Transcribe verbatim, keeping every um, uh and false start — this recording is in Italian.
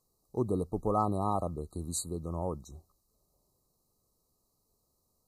o delle popolane arabe che vi si vedono oggi.